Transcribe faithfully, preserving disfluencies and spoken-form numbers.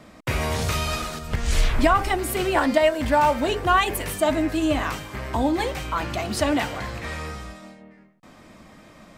Y'all come see me on Daily Draw weeknights at seven p m only on Game Show Network.